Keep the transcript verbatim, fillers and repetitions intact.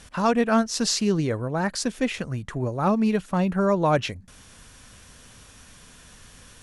How did Aunt Cecilia relax sufficiently to allow me to find her a lodging?